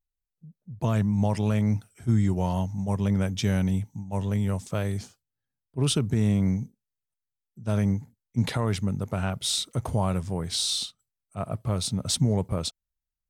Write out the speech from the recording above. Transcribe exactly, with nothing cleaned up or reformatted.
by modeling who you are, modeling that journey, modeling your faith, but also being that in, encouragement that perhaps acquired a voice, uh, a person, a smaller person.